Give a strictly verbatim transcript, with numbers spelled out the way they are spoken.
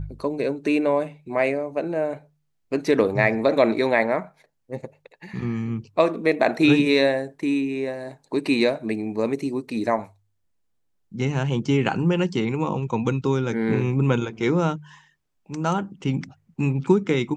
Công nghệ thông tin thôi, may quá, vẫn ờ, vẫn chưa đổi Ừ. ngành, vẫn còn yêu ngành lắm. Ừm, Ơ bên bạn với thi ờ, thi ờ, cuối kỳ á, mình vừa mới thi cuối kỳ xong. vậy hả, hèn chi rảnh mới nói chuyện đúng không, còn bên tôi là Ừ. ừm, bên mình là kiểu ờ, nó thì ừm, cuối kỳ của